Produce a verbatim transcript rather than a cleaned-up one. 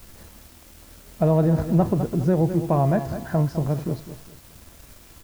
alors غادي ناخذ زيرو في البارامتر نحاول نصغر شويه